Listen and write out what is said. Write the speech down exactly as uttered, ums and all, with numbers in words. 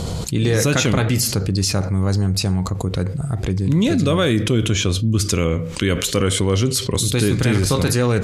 Или зачем? Как пробить сто пятьдесят? Мы возьмем тему какую-то определенную. Нет, давай и то, и то сейчас быстро. Я постараюсь уложиться просто. Ну, то есть, например, кто-то делает